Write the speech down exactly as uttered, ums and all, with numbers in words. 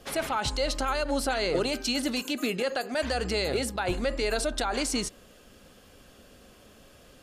से fastest Hayabusa है और ये चीज विकिपीडिया तक में दर्ज है। इस बाइक में तेरह सौ चालीस सीसी